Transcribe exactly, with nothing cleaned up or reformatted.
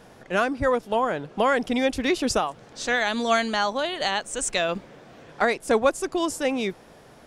And I'm here with Lauren. Lauren, can you introduce yourself? Sure, I'm Lauren Malhoit at Cisco. All right, so what's the coolest thing you've